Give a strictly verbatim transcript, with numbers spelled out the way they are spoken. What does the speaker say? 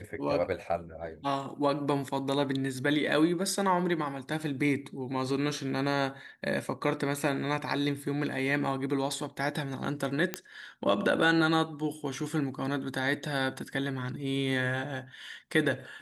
في وج... الكباب الحلة، ايوه. اه وجبة مفضلة بالنسبة لي قوي، بس انا عمري ما عملتها في البيت، وما اظنش ان انا آه، فكرت مثلا ان انا اتعلم في يوم من الايام او اجيب الوصفة بتاعتها من على الانترنت وابدا بقى ان انا اطبخ واشوف المكونات بتاعتها بتتكلم عن ايه، آه، كده.